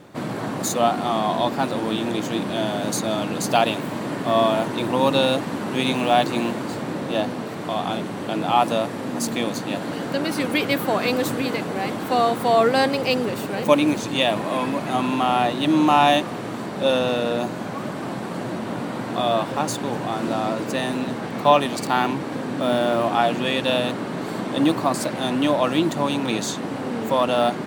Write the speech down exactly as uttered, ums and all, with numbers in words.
So uh, all kinds of English uh, studying, uh, include reading, writing, yeah, uh, and other skills. Yeah. That means you read it for English reading, right? For for learning English, right? For English, yeah. Um, um, uh, in my uh, uh, high school and uh, then college time, uh, I read uh, a new concept, a new Oriental English for the